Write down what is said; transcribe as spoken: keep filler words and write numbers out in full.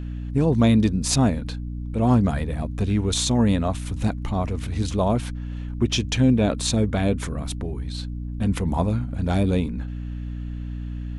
The old man didn't say it, but I made out that he was sorry enough for that part of his life which had turned out so bad for us boys, and for Mother and Aileen.